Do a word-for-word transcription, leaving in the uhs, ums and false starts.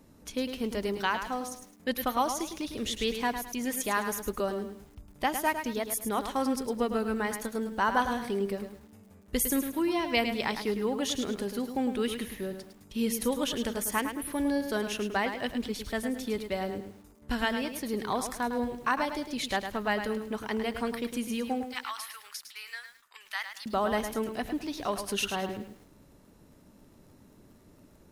Thek hinter dem Rathaus wird voraussichtlich im Spätherbst dieses Jahres begonnen. Das sagte jetzt Nordhausens Oberbürgermeisterin Barbara Ringe. Bis zum Frühjahr werden die archäologischen Untersuchungen durchgeführt. Die historisch interessanten Funde sollen schon bald öffentlich präsentiert werden. Parallel zu den Ausgrabungen arbeitet die Stadtverwaltung noch an der Konkretisierung der Ausführungspläne, um dann die Bauleistung öffentlich auszuschreiben.